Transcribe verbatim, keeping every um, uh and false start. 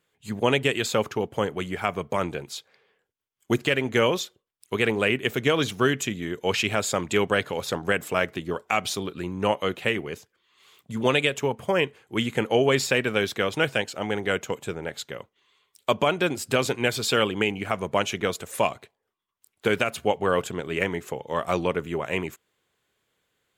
You want to get yourself to a point where you have abundance. With getting girls or getting laid, if a girl is rude to you or she has some deal breaker or some red flag that you're absolutely not okay with, you want to get to a point where you can always say to those girls, no thanks, I'm going to go talk to the next girl. Abundance doesn't necessarily mean you have a bunch of girls to fuck, though that's what we're ultimately aiming for, or a lot of you are aiming for.